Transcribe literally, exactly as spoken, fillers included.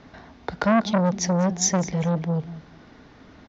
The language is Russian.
покрытие мотивации для работы